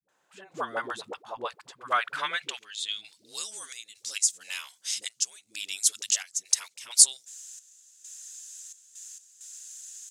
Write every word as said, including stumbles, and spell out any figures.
For members of the public to provide comment over Zoom will remain in place for now, and joint meetings with the Jackson Town Council